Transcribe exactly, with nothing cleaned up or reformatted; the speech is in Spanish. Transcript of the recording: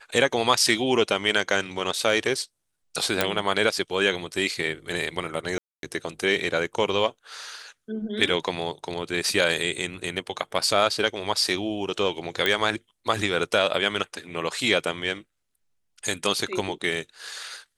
Era como más seguro también acá en Buenos Aires. Entonces, de alguna Sí. manera se podía, como te dije, eh, bueno, la anécdota que te conté era de Córdoba, Ujú. pero como, como te decía, e- en, en épocas pasadas era como más seguro todo, como que había más, más libertad, había menos tecnología también. Entonces, como Sí. que